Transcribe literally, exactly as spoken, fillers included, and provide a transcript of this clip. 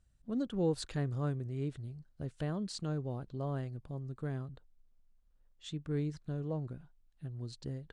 When the dwarfs came home in the evening, they found Snow White lying upon the ground. She breathed no longer and was dead.